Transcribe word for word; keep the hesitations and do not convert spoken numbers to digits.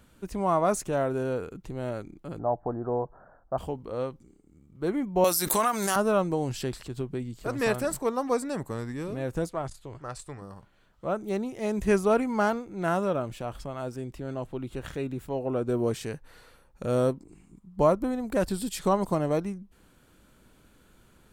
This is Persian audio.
تیمو عوض کرده، تیم ناپولی رو، و خب ببین بازیکنم ندارن به اون شکل که تو بگی که مرتنز کلا بازی نمیکنه دیگه. مرتنز مصدومه مصدومه و یعنی انتظاری من ندارم شخصا از این تیم ناپولی که خیلی فوق العاده باشه. باید ببینیم گاتوزو چیکار میکنه، ولی